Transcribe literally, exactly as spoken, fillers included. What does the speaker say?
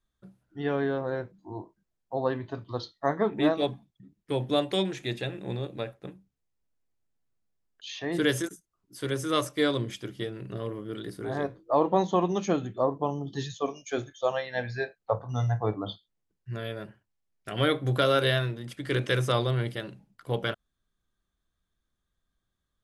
Yo yo, evet, bu olayı bitirdiler. Kanka Bir ben top, toplantı olmuş geçen, onu baktım. şey Süresiz süresiz askıya alınmış Türkiye'nin Avrupa Birliği süreci. evet, Avrupa'nın sorununu çözdük. Avrupa'nın mülteci sorununu çözdük. Sonra yine bizi kapının önüne koydular. Aynen. Ama yok bu kadar yani, hiçbir kriteri sağlamıyorken Kopenhag